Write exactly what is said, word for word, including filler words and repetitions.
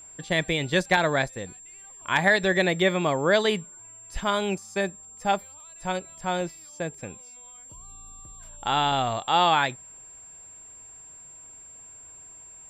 champion just got arrested. I heard they're gonna give him a really tongue tough tongue tongue sentence. Oh, oh, I